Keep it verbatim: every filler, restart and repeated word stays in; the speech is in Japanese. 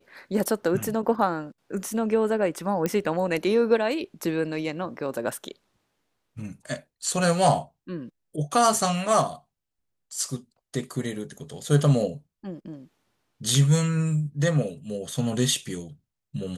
いやちょっとうちのご飯うちの餃子が一番美味しいと思うねっていうぐらい自分の家の餃子が好き。うん。え、それは、うん。お母さんが作ってくれるってこと？それとも、うんうん。自分でももうそのレシピをもう